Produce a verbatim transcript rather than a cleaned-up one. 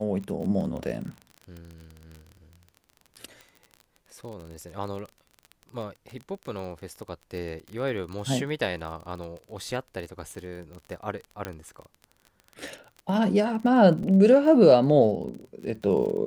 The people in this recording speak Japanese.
多いと思うので、うーんそうなんですね。あのまあヒップホップのフェスとかっていわゆるモッはい。シュみたいなあの押し合ったりとかするのってあるあるんですか？あ、いや、まあ、ブルーハーブはもう、えっと、